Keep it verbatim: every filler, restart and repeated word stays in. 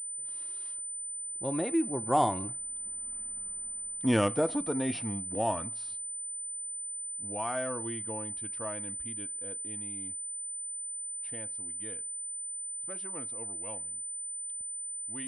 Well, maybe we're wrong. You know, if that's what the nation wants, why are we going to try and impede it at any chance that we get? Especially when it's overwhelming. We